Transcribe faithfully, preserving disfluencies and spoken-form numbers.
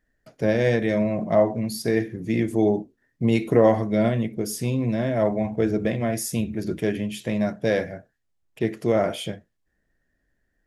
bactéria, um, algum ser vivo micro-orgânico, assim, né? Alguma coisa bem mais simples do que a gente tem na Terra. O que que tu acha?